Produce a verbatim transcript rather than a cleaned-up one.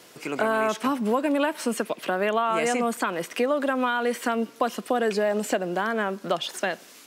kilograma viška? Pa, boga mi, lepo sam se popravila. Jedno osamnaest kilograma, ali sam posle poređaja jedno sedam dana došla sve